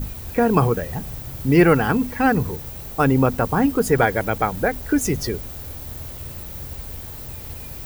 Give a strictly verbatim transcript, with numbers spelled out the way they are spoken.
नमस्कार महोदय, मेरो नाम खान हो अनि म तपाईंको सेवा गर्न पाउँदा खुसी छु।